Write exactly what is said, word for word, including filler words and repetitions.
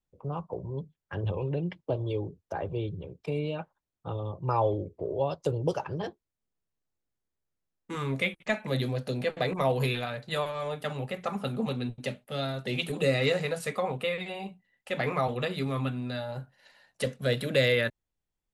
nó cũng ảnh hưởng đến rất là nhiều, tại vì những cái uh, màu của từng bức ảnh á. Ừ, cái cách mà dùng từng cái bảng màu thì là do trong một cái tấm hình của mình mình chụp uh, tùy cái chủ đề á, thì nó sẽ có một cái cái bảng màu đó. Ví dụ mà mình uh, chụp về chủ đề